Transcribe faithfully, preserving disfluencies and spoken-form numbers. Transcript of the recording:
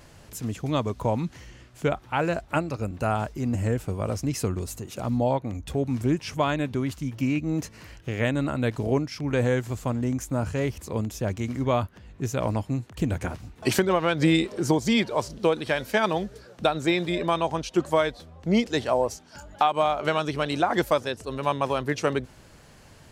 ziemlich Hunger bekommen. Für alle anderen da in Helfe war das nicht so lustig. Am Morgen toben Wildschweine durch die Gegend, rennen an der Grundschule Helfe von links nach rechts und ja, gegenüber ist ja auch noch ein Kindergarten. Ich finde immer, wenn man die so sieht aus deutlicher Entfernung, dann sehen die immer noch ein Stück weit niedlich aus. Aber wenn man sich mal in die Lage versetzt und wenn man mal so ein Wildschwein